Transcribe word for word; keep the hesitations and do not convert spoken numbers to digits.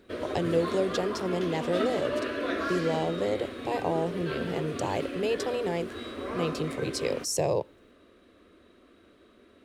A nobler gentleman never lived, beloved by all who knew him, died May twenty-ninth, nineteen forty-two. So